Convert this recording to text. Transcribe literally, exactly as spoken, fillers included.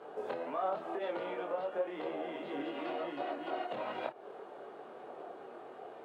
待ってみるばかり